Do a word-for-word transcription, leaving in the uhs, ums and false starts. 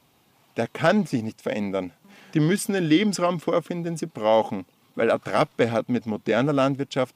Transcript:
der kann sich nicht verändern. Die müssen den Lebensraum vorfinden, den sie brauchen. Weil Attrappe hat mit moderner Landwirtschaft